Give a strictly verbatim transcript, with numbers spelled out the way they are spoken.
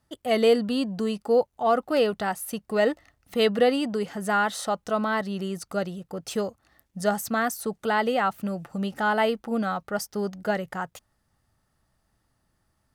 LLB दुईको अर्को एउटा सिक्वेल फेब्रुअरी दुई हजार सत्रमा रिलिज गरिएको थियो, जसमा शुक्लाले आफ्नो भूमिकालाई पुनः प्रस्तुत गरेका थिए।